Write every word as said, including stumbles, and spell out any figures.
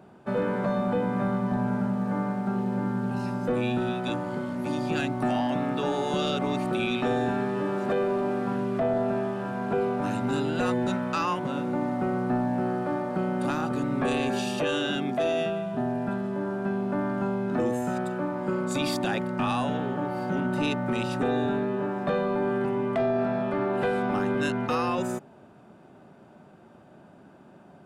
Fliege wie ein Kondor durch die Luft. Meine langen Arme tragen mich im Wind. Luft, sie steigt auf und hebt mich hoch. Meine Auf